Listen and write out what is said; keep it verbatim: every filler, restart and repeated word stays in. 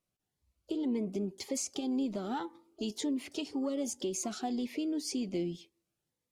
I lmend n tfaska-nni dɣa, yettunefk-ak war azekka-s axalif-in usideg.